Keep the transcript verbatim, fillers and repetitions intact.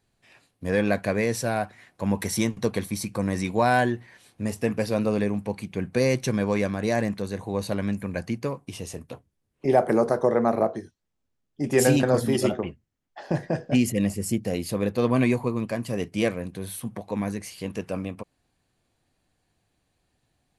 Me duele la cabeza, como que siento que el físico no es igual, me está empezando a doler un poquito el pecho, me voy a marear, entonces él jugó solamente un ratito y se sentó. Y la pelota corre más rápido. Y tienes Sí, menos corre más físico. rápido. Sí, se necesita y sobre todo, bueno, yo juego en cancha de tierra, entonces es un poco más exigente también.